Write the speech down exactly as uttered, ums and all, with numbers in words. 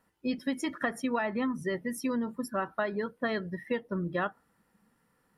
Yeṭṭef-itt-id Qasi Waɛli sdat-s, yiwen ufus ɣef wayeḍ, tayeḍ deffir temgerḍt.